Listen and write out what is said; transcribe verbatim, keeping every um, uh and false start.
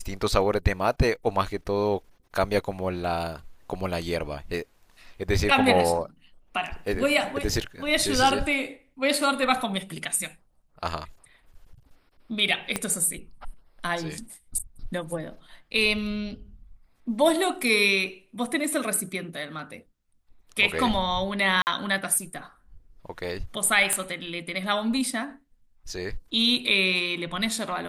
distintos sabores de mate o más que todo cambia como la, como la hierba. Eh, Es decir, Cambian eso. como... Para, Es, voy a, es voy, decir, voy a sí, sí, sí. ayudarte, voy a ayudarte más con mi explicación. Ajá, Mira, esto es así. sí, Ay, no puedo. Em, vos lo que, vos tenés el recipiente del mate, que es ok, como una, una tacita. ok, Vos a eso te- le tenés la bombilla sí, y eh, le pones yerba